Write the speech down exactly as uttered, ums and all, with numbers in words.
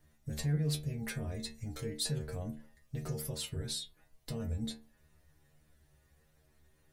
Materials being tried include silicon, nickel phosphorus, diamond,